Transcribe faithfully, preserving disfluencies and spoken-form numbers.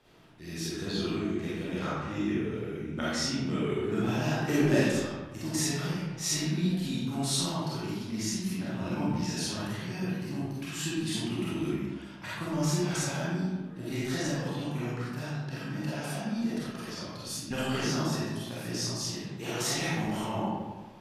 Et c'est très heureux que quelqu'un ait rappelé euh, une maxime. Euh... Le malade est le maître. Et donc c'est vrai, c'est lui qui concentre et qui décide finalement la mobilisation intérieure. Et donc tous ceux qui sont autour de lui, à commencer par sa famille. Il est très important que l'hôpital permette à la famille d'être présente aussi. Leur présence est tout à fait essentielle. Et alors c'est là qu'on prend